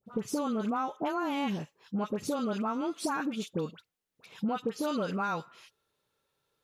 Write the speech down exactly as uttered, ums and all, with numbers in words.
Uma pessoa normal, ela erra. Uma pessoa normal não sabe de tudo. Uma pessoa normal